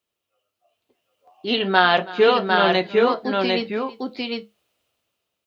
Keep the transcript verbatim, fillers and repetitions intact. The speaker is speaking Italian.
Il marchio non è più non è più utilizzato.